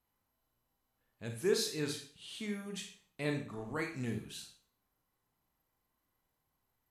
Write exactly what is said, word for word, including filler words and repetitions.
And this is huge and great news.